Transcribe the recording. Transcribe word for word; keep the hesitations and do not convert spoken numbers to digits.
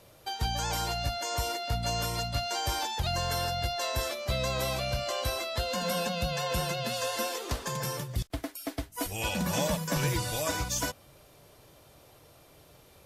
Forró Playboys.